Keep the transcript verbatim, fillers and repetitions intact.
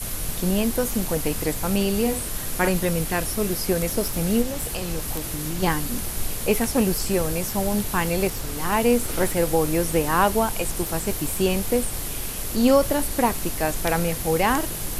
quinientas cincuenta y tres familias para implementar soluciones sostenibles en lo cotidiano. Esas soluciones son paneles solares, reservorios de agua, estufas eficientes y otras prácticas para mejorar